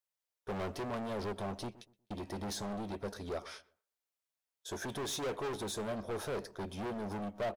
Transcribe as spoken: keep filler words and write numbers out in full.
comme un témoignage authentique qu'il était descendu des patriarches. Ce fut aussi à cause de ce même prophète que Dieu ne voulut pas